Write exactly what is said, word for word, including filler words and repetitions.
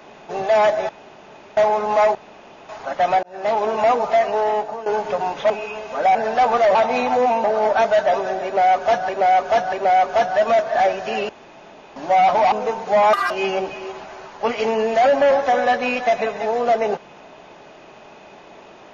الناس الموت فتمنوا الموت إن كنتم صديقين ولعله عليم أبدا بما قدم قدم قدمت أيديهم الله عن بالظالمين قل إن الموت الذي تفرون منه